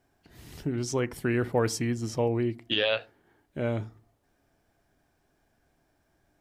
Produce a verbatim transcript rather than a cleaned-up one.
It was like three or four seeds this whole week. Yeah. Yeah.